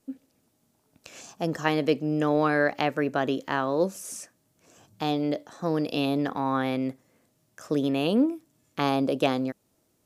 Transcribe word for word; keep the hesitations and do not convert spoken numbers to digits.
and kind of ignore everybody else and hone in on cleaning. And again, you're